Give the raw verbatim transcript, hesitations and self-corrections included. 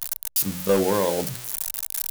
the world.